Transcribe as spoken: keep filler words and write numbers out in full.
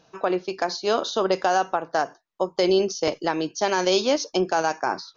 qualificació sobre cada apartat, obtenint-se la mitjana d'elles en cada cas.